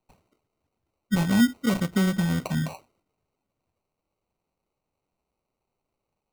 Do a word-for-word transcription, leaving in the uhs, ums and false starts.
¿Ya ven lo que pide con el cambio?